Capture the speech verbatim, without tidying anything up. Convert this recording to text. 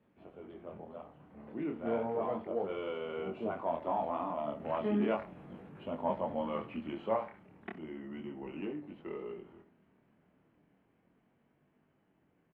Ça fait déjà combien? Oui, depuis vingt-trois. Ça fait cinquante ans, hein, pour ainsi dire. cinquante ans qu'on a quitté ça, les, les voiliers, puisque